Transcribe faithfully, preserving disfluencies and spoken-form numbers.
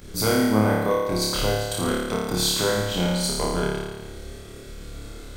It's only when I got this close to it that the strangeness of it